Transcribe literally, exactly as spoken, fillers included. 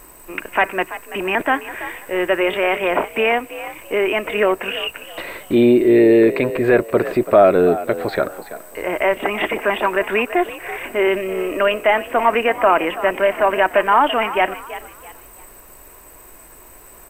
Fátima Pimenta, da B G R S P, entre outros. E quem quiser participar, como é que funciona? As inscrições são gratuitas, no entanto são obrigatórias, portanto é só ligar para nós ou enviar